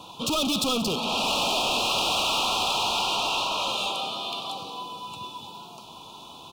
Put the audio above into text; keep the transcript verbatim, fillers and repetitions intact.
twenty twenty.